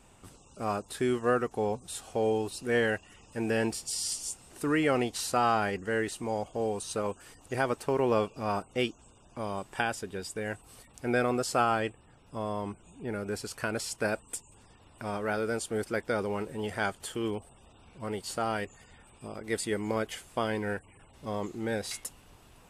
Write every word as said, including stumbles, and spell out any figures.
uh, two vertical holes there, and then three on each side, very small holes. So you have a total of uh, eight uh, passages there. And then on the side, um, you know, this is kind of stepped uh, rather than smooth like the other one, and you have two on each side. Uh, gives you a much finer um, mist.